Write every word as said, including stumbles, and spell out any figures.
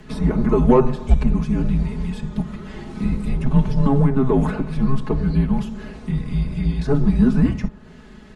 sean graduales y que no sean en, en ese tope. Eh, eh, yo creo que es una buena labor que hacen los camioneros eh, eh, esas medidas de hecho.